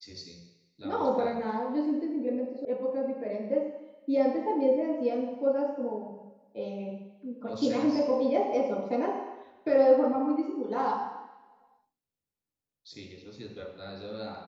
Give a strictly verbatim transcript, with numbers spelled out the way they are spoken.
Sí, sí, la No, para máscara. nada. Yo siento que simplemente son épocas diferentes y antes también se decían cosas como eh, cochinas, entre Obscenas. comillas, eso, obscenas, pero de forma muy disimulada. Sí, eso sí es verdad. Eso, ah,